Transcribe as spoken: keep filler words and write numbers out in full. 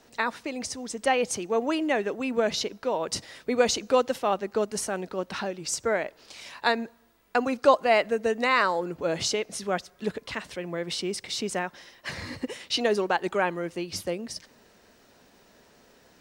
our feelings towards a deity? Well, we know that we worship God. We worship God the Father, God the Son, and God the Holy Spirit. Um, and we've got there the, the noun worship. This is where I look at Catherine, wherever she is, because she's our, she knows all about the grammar of these things.